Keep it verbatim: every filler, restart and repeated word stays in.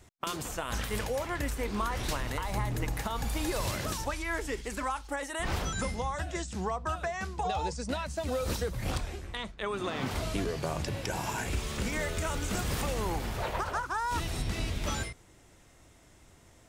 I'm Sonic. In order to save my planet, I had to come to yours. What year is it? Is The Rock president? The largest rubber band ball? No, this is not some road trip. Eh, it was lame. You were about to die. Here comes the boom.